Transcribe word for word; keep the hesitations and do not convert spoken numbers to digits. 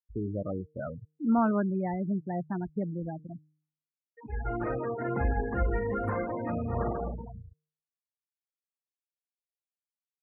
Silvera Isel. Molt bon dia, és un plaer estar aquí amb vosaltres.